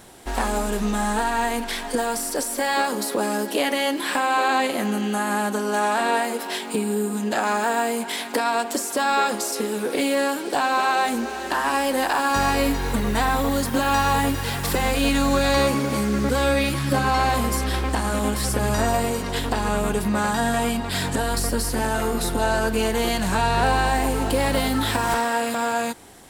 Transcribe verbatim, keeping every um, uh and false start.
Out of mind, lost ourselves while getting high in another life. You and I got the stars to realign. Eye to eye when I was blind, fade away in blurry lines. Out of sight, out of mind, lost ourselves while getting high, getting high.